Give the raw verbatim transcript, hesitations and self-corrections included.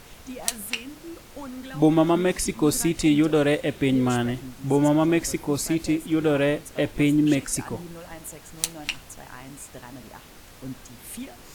Boma ma Mexico City yudore e piny mane? Boma ma Mexico City yudore e piny Mexico.